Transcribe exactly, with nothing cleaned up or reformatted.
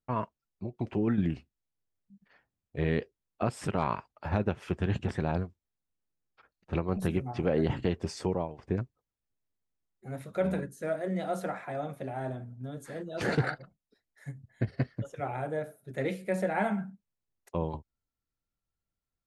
آه، ممكن تقول لي آه، أسرع هدف في تاريخ كأس العالم؟ طالما أنت جبت أسرع بقى إيه هدف. حكاية السرعة وبتاع. أنا فكرتك تسألني أسرع حيوان في العالم، إنما تسألني أسرع هدف. أسرع هدف في تاريخ كأس العالم. اه.